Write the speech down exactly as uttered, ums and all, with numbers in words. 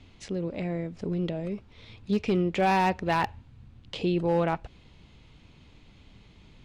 this little area of the window, you can drag that keyboard up